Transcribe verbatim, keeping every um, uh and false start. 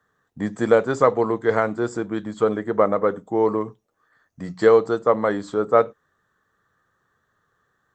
Ditsela tse sa bolokehang tse sebediswang le ke bana ba dikolo, ditjeo tse tsamaiso tsa